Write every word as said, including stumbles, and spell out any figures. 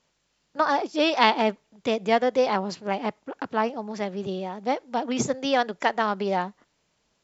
No, I actually I I the, the other day I was like app- applying almost every day ah then but recently I want to cut down a bit ah